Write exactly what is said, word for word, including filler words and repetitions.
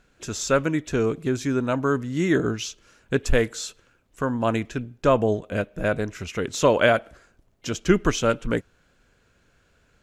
to seventy-two, it gives you the number of years it takes for money to double at that interest rate. So at just two percent to make